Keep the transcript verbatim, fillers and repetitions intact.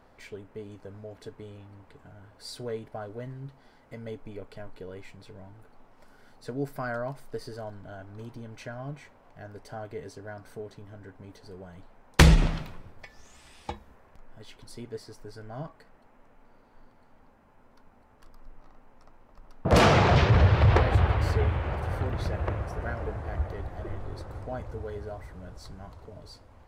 actually be the mortar being uh, swayed by wind. It may be your calculations are wrong. So we'll fire off. This is on uh, medium charge, and the target is around fourteen hundred meters away. As you can see, this is the Zamak. As you can see, after forty seconds, the round impacted, and it is quite the ways off from where the Zamak was.